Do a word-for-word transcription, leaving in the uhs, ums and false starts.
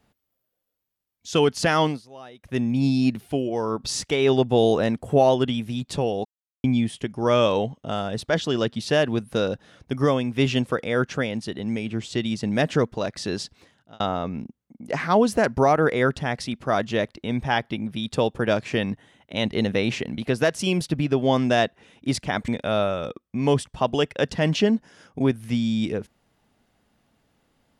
So it sounds like the need for scalable and quality V TOL continues to grow, uh, especially, like you said, with the, the growing vision for air transit in major cities and metroplexes. Um, how is that broader air taxi project impacting V TOL production and innovation? Because that seems to be the one that is capturing uh, most public attention with the... Uh,